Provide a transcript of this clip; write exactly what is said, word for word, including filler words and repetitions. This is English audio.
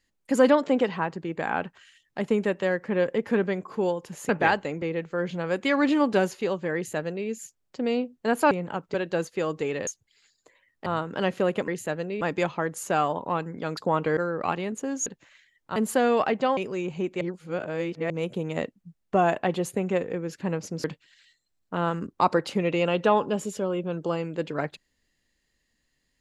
because I don't think it had to be bad. I think that there could have it could have been cool to see a bad thing dated version of it. The original does feel very seventies to me, and that's not being up, but it does feel dated. Um, and I feel like it seventies might be a hard sell on young Squander audiences. And so I don't really hate the idea of making it, but I just think it, it was kind of some sort of um, opportunity. And I don't necessarily even blame the director.